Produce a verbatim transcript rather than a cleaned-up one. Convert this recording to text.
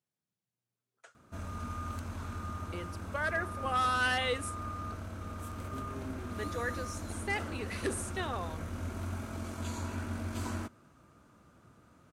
It's butterflies! The Georgia sent me this stone.